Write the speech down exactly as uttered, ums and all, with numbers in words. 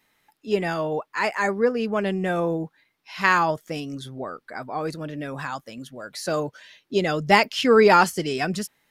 you know, I, I really want to know how things work. I've always wanted to know how things work. So, you know, that curiosity, I'm just